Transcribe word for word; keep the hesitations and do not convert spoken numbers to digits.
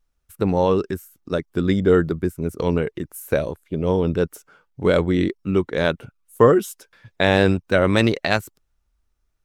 of them all is like the leader, the business owner itself, you know, and that's where we look at first. And there are many aspects